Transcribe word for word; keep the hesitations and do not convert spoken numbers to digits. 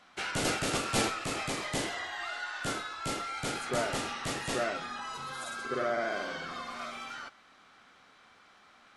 Subscribe, subscribe, subscribe.